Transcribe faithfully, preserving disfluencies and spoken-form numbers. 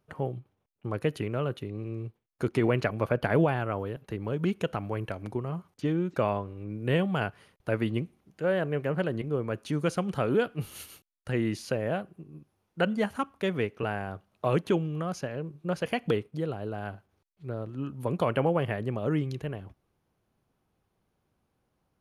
hôn. Mà cái chuyện đó là chuyện cực kỳ quan trọng và phải trải qua rồi á, thì mới biết cái tầm quan trọng của nó. Chứ còn nếu mà tại vì những tới anh em cảm thấy là những người mà chưa có sống thử á, thì sẽ đánh giá thấp cái việc là ở chung nó sẽ nó sẽ khác biệt với lại là ờ, vẫn còn trong mối quan hệ nhưng mà ở riêng như thế nào.